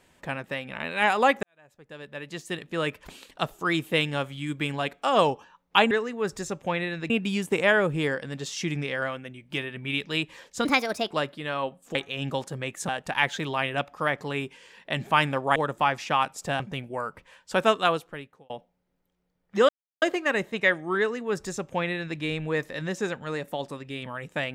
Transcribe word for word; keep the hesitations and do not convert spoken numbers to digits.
kind of thing. And I, I like that aspect of it, that it just didn't feel like a free thing of you being like, oh, I really was disappointed in the need to use the arrow here, and then just shooting the arrow and then you get it immediately. Sometimes it will take like, you know, right angle to make uh, to actually line it up correctly and find the right four to five shots to something work. So I thought that was pretty cool. The only thing that I think I really was disappointed in the game with, and this isn't really a fault of the game or anything,